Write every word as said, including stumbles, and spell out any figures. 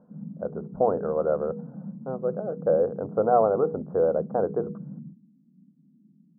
at this point or whatever. And I was like, oh, okay. And so now when I listen to it, I kind of did